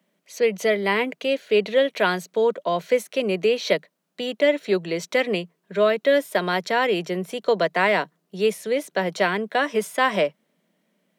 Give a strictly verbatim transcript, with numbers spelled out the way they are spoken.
Switzerland के Federal transport office के निदेशक, पीटर फ़्यूगलिस्टर ने, रॉयटर्स समाचार एजेंसी को बताया, ये स्विस पहचान का हिस्सा है.